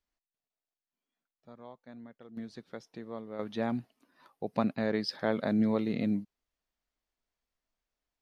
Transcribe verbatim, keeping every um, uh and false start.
The Rock and Metal music festival Wavejam Open Air is held annually in Brisbane.